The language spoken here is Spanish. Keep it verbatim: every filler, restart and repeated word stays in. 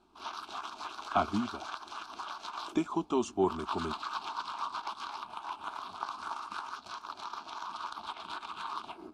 Arriba. T J Osborne comentó.